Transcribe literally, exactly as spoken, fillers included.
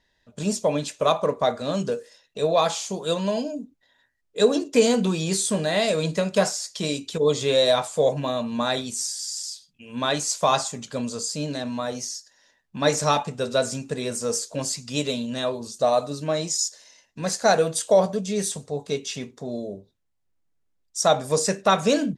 principalmente para propaganda, eu acho, eu não, eu entendo isso, né? Eu entendo que, as, que, que hoje é a forma mais, mais fácil, digamos assim, né? Mais, mais rápida das empresas conseguirem, né, os dados, mas, mas, cara, eu discordo disso, porque, tipo, sabe, você tá vendo.